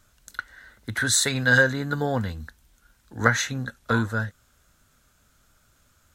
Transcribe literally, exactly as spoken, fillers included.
It was seen early in the morning, rushing over